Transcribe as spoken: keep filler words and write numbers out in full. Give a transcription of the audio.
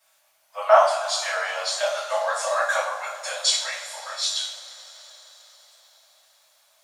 The mountainous areas and the north are covered with dense rainforest.